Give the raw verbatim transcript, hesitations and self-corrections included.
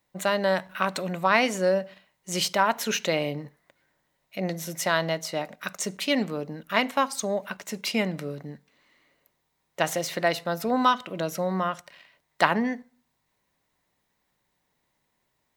Seine Art und Weise, sich darzustellen in den sozialen Netzwerken, akzeptieren würden, einfach so akzeptieren würden, dass er es vielleicht mal so macht oder so macht, dann